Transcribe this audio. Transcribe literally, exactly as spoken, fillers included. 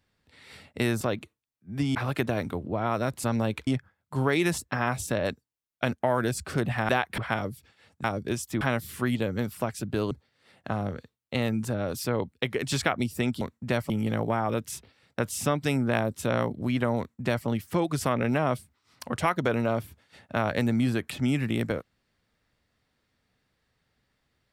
is like the, I look at that and go, wow, that's, I'm like, the greatest asset an artist could have, that could have, have is to kind of freedom and flexibility. Uh, and uh, so it, it just got me thinking, definitely, you know, wow, that's, that's something that uh, we don't definitely focus on enough or talk about enough uh, in the music community about